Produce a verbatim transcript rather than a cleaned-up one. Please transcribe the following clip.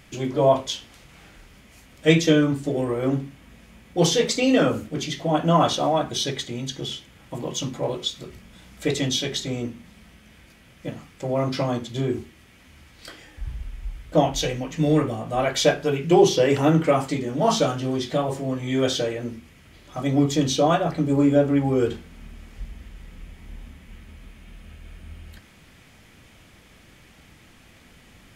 We've got eight ohm, four ohm, or sixteen ohm, which is quite nice. I like the sixteens because I've got some products that fit in sixteen, you know, for what I'm trying to do. Can't say much more about that except that it does say handcrafted in Los Angeles, California, U S A, and having looked inside I can believe every word.